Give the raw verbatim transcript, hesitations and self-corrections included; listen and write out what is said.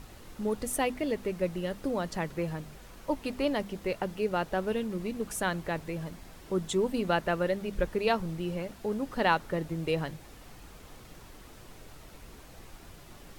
Motorcycle ਅਤੇ ਗੱਡੀਆਂ ਧੂੰਆਂ ਛੱਡਦੇ ਹਨ। ਉਹ ਕਿਤੇ ਨਾ ਕਿਤੇ ਅੱਗੇ ਵਾਤਾਵਰਣ ਨੂੰ ਵੀ ਨੁਕਸਾਨ ਕਰਦੇ ਹਨ। ਉਹ ਜੋ ਵੀ ਵਾਤਾਵਰਣ ਦੀ ਪ੍ਰਕਿਰਿਆ ਹੁੰਦੀ ਹੈ ਉਹਨੂੰ ਖਰਾਬ ਕਰ ਦਿੰਦੇ ਹਨ।